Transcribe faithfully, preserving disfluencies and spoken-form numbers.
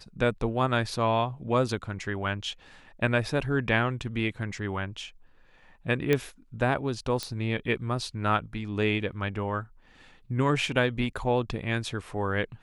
that the one I saw was a country wench, and I set her down to be a country wench. And if that was Dulcinea, it must not be laid at my door, nor should I be called to answer for it,